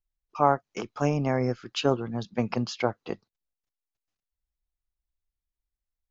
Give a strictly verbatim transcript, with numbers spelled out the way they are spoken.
park, a playing area for children has been constructed.